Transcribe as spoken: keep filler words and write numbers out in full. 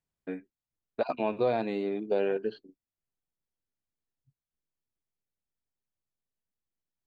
لا الموضوع يعني بيبقى رخم.